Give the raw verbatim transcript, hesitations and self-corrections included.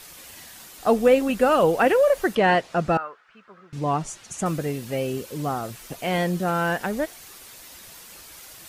away we go. I don't want to forget about people who've lost somebody they love. And uh, I read